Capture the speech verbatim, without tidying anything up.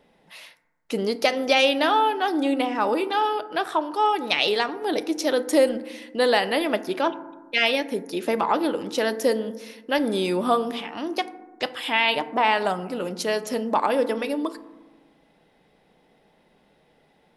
Hình như chanh dây nó nó như nào ấy, nó nó không có nhạy lắm với lại cái gelatin, nên là nếu như mà chị có chay á, thì chị phải bỏ cái lượng gelatin nó nhiều hơn hẳn, chắc gấp hai gấp ba lần cái lượng gelatin bỏ vô trong mấy cái mứt.